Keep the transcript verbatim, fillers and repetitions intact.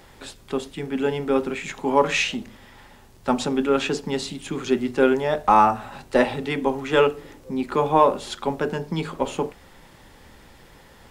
To s tím bydlením bylo trošičku horší. Tam jsem bydlel šest měsíců v ředitelně a tehdy bohužel nikoho z kompetentních osob